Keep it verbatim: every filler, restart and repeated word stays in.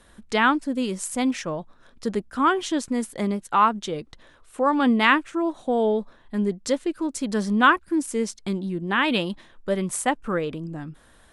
down to the essential, to the consciousness and its object, form a natural whole, and the difficulty does not consist in uniting, but in separating them.